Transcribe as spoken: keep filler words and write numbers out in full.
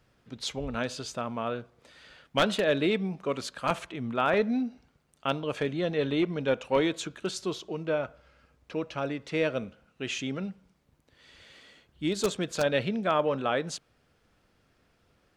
bezwungen heißt es da mal. Manche erleben Gottes Kraft im Leiden, andere verlieren ihr Leben in der Treue zu Christus unter totalitären Regimen. Jesus mit seiner Hingabe und Leidens